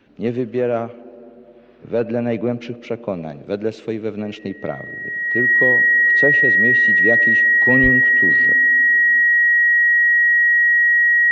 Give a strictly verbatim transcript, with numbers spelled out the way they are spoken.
Nie wybiera wedle najgłębszych przekonań, wedle swojej wewnętrznej prawdy, tylko chce się zmieścić w jakiejś koniunkturze.